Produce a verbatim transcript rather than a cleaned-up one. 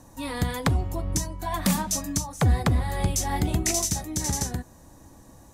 Lungkot ng kahapon mo, sana'y kalimutan na.